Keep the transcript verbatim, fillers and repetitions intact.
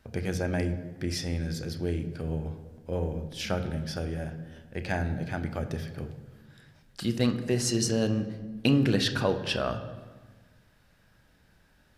because they may be seen as, as weak or or struggling. So yeah, it can it can be quite difficult. Do you think this is an English culture